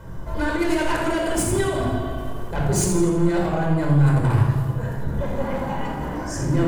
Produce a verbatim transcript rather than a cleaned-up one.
Nabi lihat aku dan tersenyum. Tapi senyumnya orang yang marah. Senyum